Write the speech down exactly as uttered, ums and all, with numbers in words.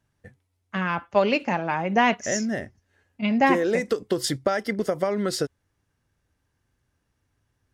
Α, πολύ καλά, εντάξει. Ε, ναι. Εντάξει. Και λέει το, το τσιπάκι που θα βάλουμε σε